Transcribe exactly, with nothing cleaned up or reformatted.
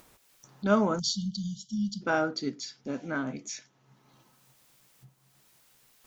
No one seemed to have thought about it that night.